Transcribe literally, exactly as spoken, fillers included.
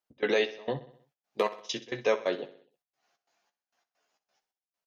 de Laysan dans l'archipel d'Hawaï.